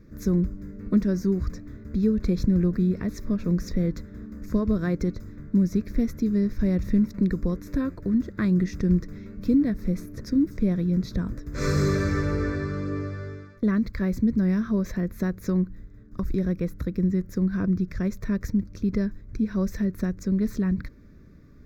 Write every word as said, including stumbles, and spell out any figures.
Zung untersucht Biotechnologie als Forschungsfeld, vorbereitet Musikfestival feiert fünften Geburtstag und eingestimmt Kinderfest zum Ferienstart. Landkreis mit neuer Haushaltssatzung. Auf ihrer gestrigen Sitzung haben die Kreistagsmitglieder die Haushaltssatzung des Landkreises